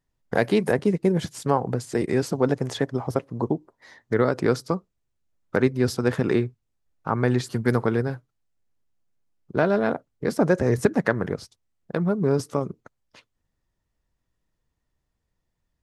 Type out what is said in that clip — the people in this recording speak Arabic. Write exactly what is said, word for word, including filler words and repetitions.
اكيد اكيد اكيد مش هتسمعه، بس يا اسطى بقول لك، انت شايف اللي حصل في الجروب دلوقتي يا اسطى؟ فريد يا اسطى داخل ايه، عمال يشتم فينا كلنا. لا لا لا لا يا اسطى، ده سيبنا اكمل يا اسطى. المهم يا اسطى،